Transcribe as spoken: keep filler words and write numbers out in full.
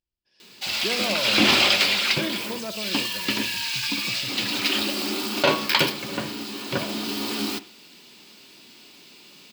Genau. fünfhundert Euro.